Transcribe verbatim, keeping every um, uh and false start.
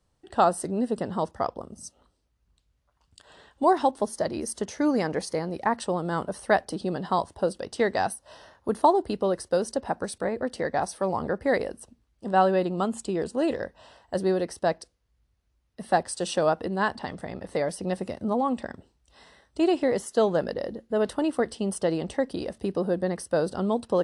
could cause significant health problems. More helpful studies to truly understand the actual amount of threat to human health posed by tear gas would follow people exposed to pepper spray or tear gas for longer periods, evaluating months to years later, as we would expect effects to show up in that time frame if they are significant in the long term. Data here is still limited, though a twenty fourteen study in Turkey of people who had been exposed on multiple